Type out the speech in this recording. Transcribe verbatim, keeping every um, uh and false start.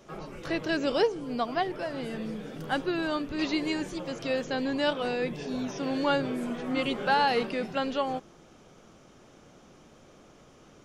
Très très heureuse, normal quoi, mais un peu, un peu gênée aussi parce que c'est un honneur euh, qui selon moi je ne mérite pas et que plein de gens